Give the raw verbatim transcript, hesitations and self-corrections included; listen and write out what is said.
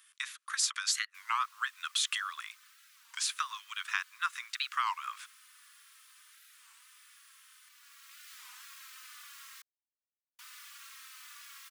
If Chrysippus had not written obscurely, this fellow would have had nothing to be proud of.